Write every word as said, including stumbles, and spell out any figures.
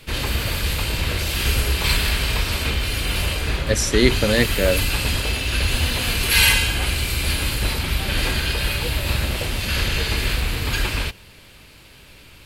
É seco, né, cara?